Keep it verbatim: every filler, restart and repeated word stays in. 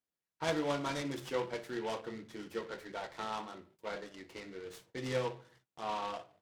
Hi everyone, my name is Joe Petrie. Welcome to joe petrie dot com. I'm glad that you came to this video. Uh,